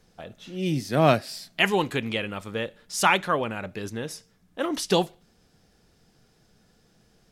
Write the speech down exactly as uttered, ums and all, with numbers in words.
Jesus. Everyone couldn't get enough of it. Sidecar went out of business, and I'm still